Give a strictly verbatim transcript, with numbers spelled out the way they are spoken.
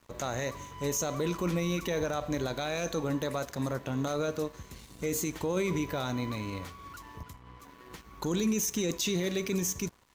होता है। ऐसा बिल्कुल नहीं है कि अगर आपने लगाया है तो घंटे बाद कमरा ठंडा होगा, तो ऐसी कोई भी कहानी नहीं है। कूलिंग इसकी अच्छी है, लेकिन इसकी